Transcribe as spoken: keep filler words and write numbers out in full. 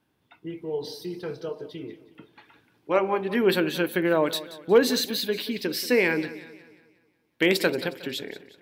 equals C times delta T. What I wanted to do is I just figure out what is the specific heat of sand based on the temperature sand.